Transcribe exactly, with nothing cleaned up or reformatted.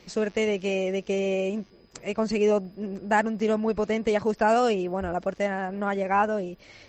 suerte de que, de que he conseguido dar un tiro muy potente y ajustado y bueno, la portera no ha llegado y,